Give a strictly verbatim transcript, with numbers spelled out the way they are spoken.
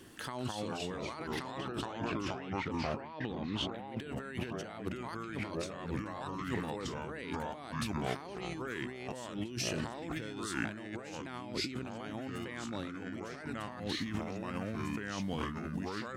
counselors, where a lot of counselors like to bring the problems. We did a very good job of talking about some of the problems before the break, but how do you create solutions? Because I know right now, even in my own family, when we try to talk, even in my own family, when we try